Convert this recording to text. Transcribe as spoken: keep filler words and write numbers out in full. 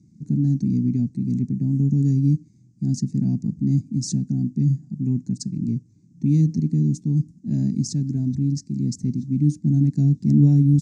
करना है तो ये वीडियो आपकी गैलरी पे डाउनलोड हो जाएगी। यहाँ से फिर आप अपने इंस्टाग्राम पे अपलोड कर सकेंगे। तो ये तरीका है दोस्तों इंस्टाग्राम रील्स के लिए एस्थेटिक वीडियोस बनाने का। Canva use